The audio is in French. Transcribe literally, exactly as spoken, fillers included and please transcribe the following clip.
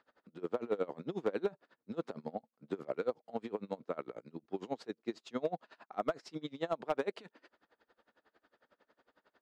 de valeurs nouvelles, notamment de valeurs environnementales. Nous posons cette question à Maximilien Bravec.